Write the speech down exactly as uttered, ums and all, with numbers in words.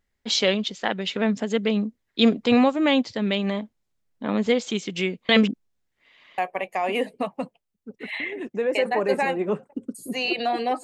relaxante, sabe? Acho que vai me fazer bem. E tem um movimento também, né? É um exercício de. Para precaudo. Debe ser por eso, Exacto, digo. sí, no, no